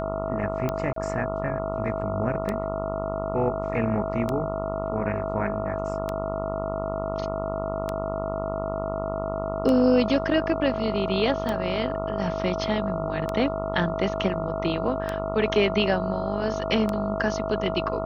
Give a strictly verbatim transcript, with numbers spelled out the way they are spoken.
la fecha exacta de tu muerte o el motivo por el cual las... Uh, yo creo que preferiría saber la fecha de mi muerte antes que el motivo, porque digamos en un caso hipotético,